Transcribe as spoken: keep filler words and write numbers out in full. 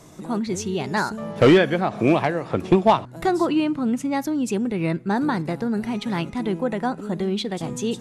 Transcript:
旷世奇言呢。小月别看红了，还是很听话的。看过岳云鹏参加综艺节目的人，满满的都能看出来他对郭德纲和德云社的感激。